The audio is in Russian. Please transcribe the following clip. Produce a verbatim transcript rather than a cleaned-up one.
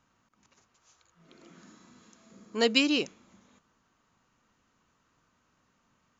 набери